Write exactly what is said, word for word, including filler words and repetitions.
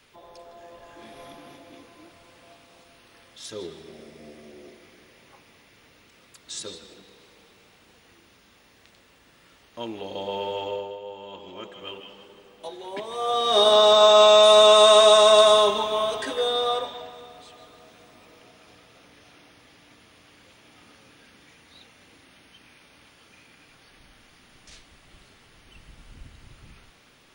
So, so, Allahu Akbar, Allahu Akbar.